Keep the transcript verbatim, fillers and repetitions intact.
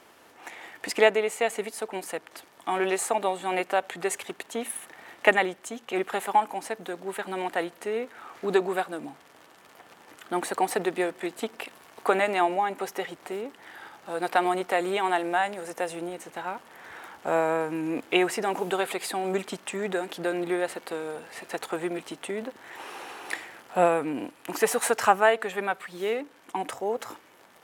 puisqu'il a délaissé assez vite ce concept, en le laissant dans un état plus descriptif qu'analytique et lui préférant le concept de gouvernementalité ou de gouvernement. Donc ce concept de biopolitique connaît néanmoins une postérité, euh, notamment en Italie, en Allemagne, aux États-Unis, et cetera, euh, et aussi dans le groupe de réflexion Multitude, hein, qui donne lieu à cette, cette, cette revue Multitude. Euh, donc c'est sur ce travail que je vais m'appuyer, entre autres,